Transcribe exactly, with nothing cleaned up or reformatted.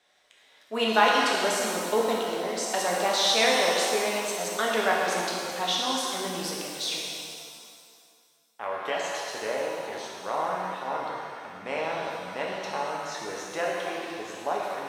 We invite you to listen with open ears as our guests share their experience as underrepresented professionals in the music industry. Our guest today is Ron Honder, a man of many talents who has dedicated his life and